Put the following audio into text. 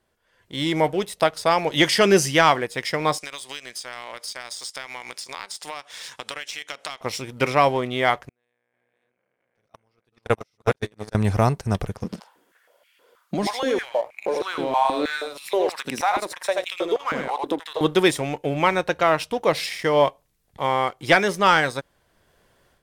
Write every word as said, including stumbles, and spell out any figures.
І, мабуть, так само, якщо не з'являться, якщо в нас не розвинеться ця система меценатства, до речі, яка також державою ніяк не... А може тоді треба шукати іноземні гранти, наприклад? Можливо, можливо, але знову ж таки, зараз про це ніхто не думає. От, тобто, от дивись, у, у мене така штука, що е, я не знаю, за